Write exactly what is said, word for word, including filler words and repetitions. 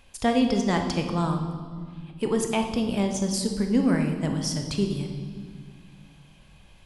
Study does not take long. It was acting as a supernumerary that was so tedious.